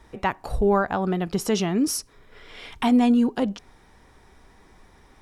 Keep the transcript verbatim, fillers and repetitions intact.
that core element of decisions. And then you adjust